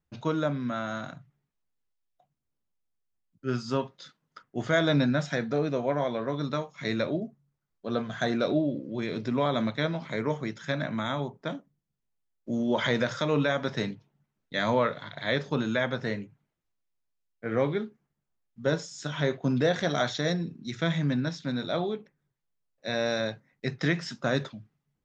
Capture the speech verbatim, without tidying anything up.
كل ما بالظبط. وفعلا الناس هيبدأوا يدوروا على الراجل ده وهيلاقوه، ولما هيلاقوه ويدلوه على مكانه هيروح ويتخانق معاه وبتاع، وهيدخله اللعبة تاني. يعني هو هيدخل اللعبة تاني الراجل، بس هيكون داخل عشان يفهم الناس من الأول آه التريكس بتاعتهم.